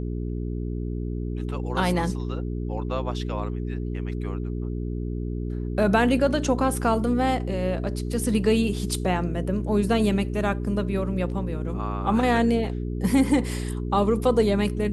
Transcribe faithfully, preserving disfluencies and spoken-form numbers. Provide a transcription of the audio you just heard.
Rita, orası Aynen. nasıldı? Orada başka var mıydı? Yemek gördün mü? Ee, Ben Riga'da çok az kaldım ve e, açıkçası Riga'yı hiç beğenmedim. O yüzden yemekleri hakkında bir yorum yapamıyorum. Aa. Ama yani Avrupa'da yemekleri